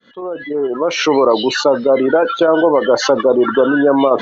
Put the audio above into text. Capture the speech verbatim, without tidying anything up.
Abaturage bashobora gusagarira cyangwa bagasagarirwa n'inyamaswa.